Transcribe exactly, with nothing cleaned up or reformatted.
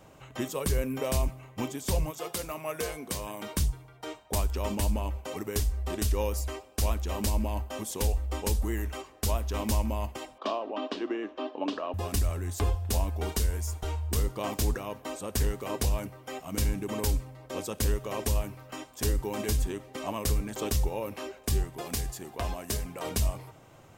Nitayenda muzisomo zake na malenga. Kwacha mama ulbe ilijos. Kwacha mama uso okwil. Kwacha mama kawa libi wangda bandaliso wako test. Weka kudap sa take a ban. I'm in the room as I take a ban. Take on the tick, I'm out on the such gone. Take on the tick, I'm a yenda now.